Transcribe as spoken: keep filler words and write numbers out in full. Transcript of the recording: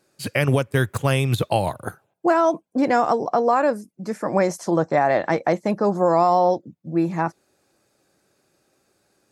and what their claims are? Well, you know, a, a lot of different ways to look at it. I, I think overall we have